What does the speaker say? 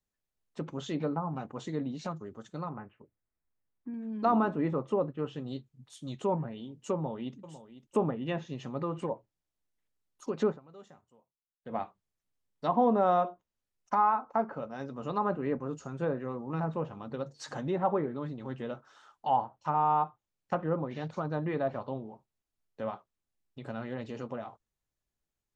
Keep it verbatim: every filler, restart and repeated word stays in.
这不是一个浪漫，不是一个理想主义，不是个浪漫主义。嗯，浪漫主义所做的就是你你做每一做某一某一做每一件事情什么都做，做就什么都想做，对吧？然后呢，他他可能怎么说？浪漫主义也不是纯粹的，就是无论他做什么，对吧？肯定他会有的东西，你会觉得哦，他他比如说某一天突然在虐待小动物，对吧？你可能有点接受不了。